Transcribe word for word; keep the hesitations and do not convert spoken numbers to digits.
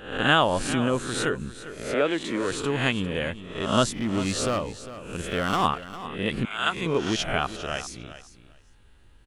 Now I'll soon know for certain. If the other two are still hanging there, it must be really so. But if they are not, it can be nothing but witchcraft that I see.